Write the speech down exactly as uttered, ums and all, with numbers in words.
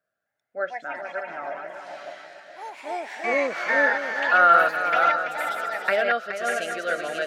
We're smelling um, I don't know if it's a singular moment